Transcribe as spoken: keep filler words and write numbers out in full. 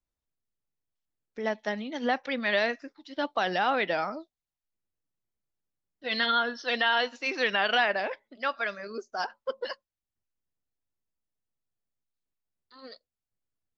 Platanina es la primera vez que escucho esa palabra. Suena, suena, sí, suena rara. No, pero me gusta. Mm,